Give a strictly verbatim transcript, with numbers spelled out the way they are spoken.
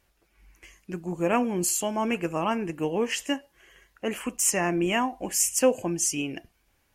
Deg ugraw n Ṣṣumam i yeḍran deg ɣuct alef u ttɛemya u setta u xemsin.